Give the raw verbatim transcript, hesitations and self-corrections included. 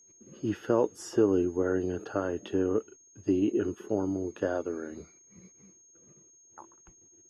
He felt silly wearing a tie to the informal gathering.